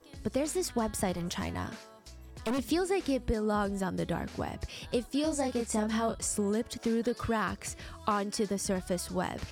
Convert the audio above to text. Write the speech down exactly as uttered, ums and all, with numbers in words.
But there's this website in China, and it feels like it belongs on the dark web. It feels like it somehow slipped through the cracks onto the surface web.